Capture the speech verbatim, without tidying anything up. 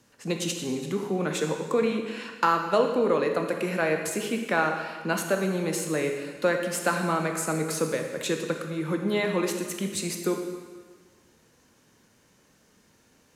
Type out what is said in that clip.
znečištění vzduchu, našeho okolí a velkou roli tam taky hraje psychika, nastavení mysli, to, jaký vztah máme k sami k sobě. Takže je to takový hodně holistický přístup